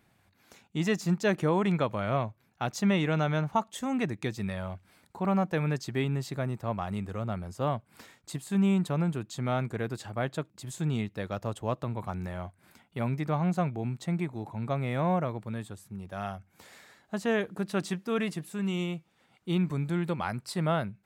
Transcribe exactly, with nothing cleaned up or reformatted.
이제 진짜 겨울인가 봐요. 아침에 일어나면 확 추운 게 느껴지네요. 코로나 때문에 집에 있는 시간이 더 많이 늘어나면서 집순이인 저는 좋지만 그래도 자발적 집순이일 때가 더 좋았던 것 같네요. 영디도 항상 몸 챙기고 건강해요 라고 보내주셨습니다. 사실 그쵸, 집돌이 집순이인 분들도 많지만